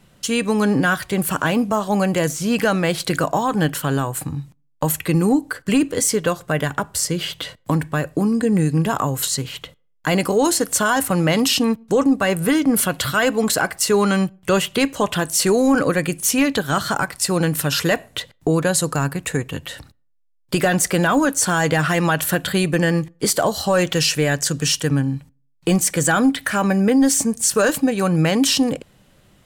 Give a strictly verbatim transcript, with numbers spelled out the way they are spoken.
Verschiebungen nach den Vereinbarungen der Siegermächte geordnet verlaufen. Oft genug blieb es jedoch bei der Absicht und bei ungenügender Aufsicht. Eine große Zahl von Menschen wurden bei wilden Vertreibungsaktionen durch Deportation oder gezielte Racheaktionen verschleppt oder sogar getötet. Die ganz genaue Zahl der Heimatvertriebenen ist auch heute schwer zu bestimmen. Insgesamt kamen mindestens zwölf Millionen Menschen